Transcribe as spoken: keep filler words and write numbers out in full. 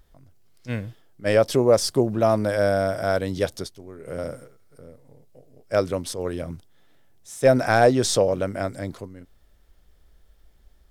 Mm. Men jag tror att skolan eh, är en jättestor eh, äldreomsorgen. Sen är ju Salem en, en kommun